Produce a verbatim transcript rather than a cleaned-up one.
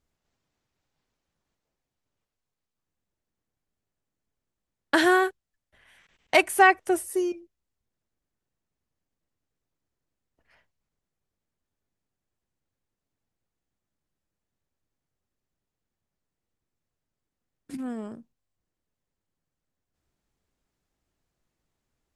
Ajá, exacto, sí. Ujú.